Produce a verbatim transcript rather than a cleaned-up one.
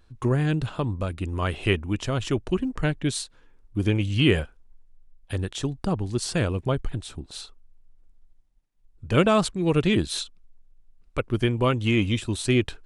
grand humbug in my head which I shall put in practice within a year, and it shall double the sale of my pencils. Don't ask me what it is, but within one year you shall see it